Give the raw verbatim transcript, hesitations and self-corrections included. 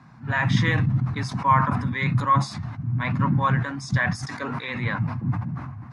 Blackshear is part of the Waycross Micropolitan Statistical Area.